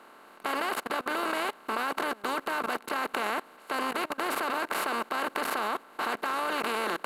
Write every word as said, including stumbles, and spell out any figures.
N S W में मात्र दूटा बच्चा के संदिग्ध सभक संपर्क सँ हटाओल गेल।